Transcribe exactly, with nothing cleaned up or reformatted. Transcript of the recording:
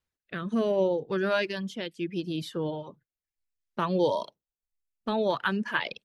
然后我就会跟 ChatGPT 说，帮我帮我安排